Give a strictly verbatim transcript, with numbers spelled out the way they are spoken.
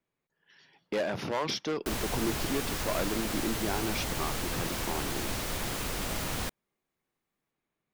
Er erforschte und dokumentierte vor allem die Indianersprachen Kaliforniens.